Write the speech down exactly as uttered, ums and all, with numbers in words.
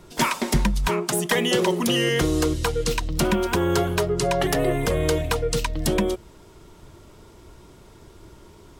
Sikani e kokuni